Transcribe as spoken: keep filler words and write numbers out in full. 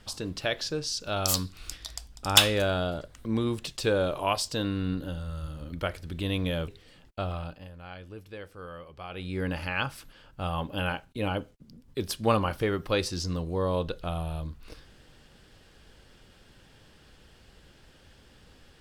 Austin, Texas. Um, I uh, moved to Austin uh, back at the beginning of, uh, and I lived there for about a year and a half. Um, and I, you know, I, it's one of my favorite places in the world. Um,